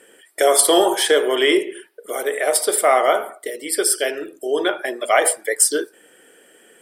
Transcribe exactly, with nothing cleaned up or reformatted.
Gaston Chevrolet war der erste Fahrer, der dieses Rennen ohne einen Reifenwechsel